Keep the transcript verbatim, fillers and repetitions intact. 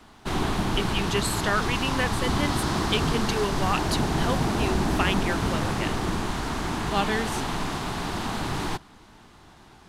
If you just start reading that sentence, it can do a lot to help you find your flow again. Waters.